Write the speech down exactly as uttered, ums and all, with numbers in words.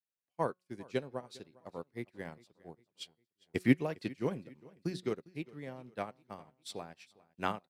part through the generosity of our Patreon supporters. If you'd like to join them, please go to patreon dot com slash not